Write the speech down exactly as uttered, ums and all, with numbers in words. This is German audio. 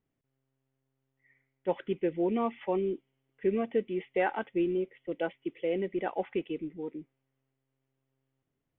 Doch die Bewohner von kümmerte dies derart wenig, so dass die Pläne wieder aufgegeben wurden.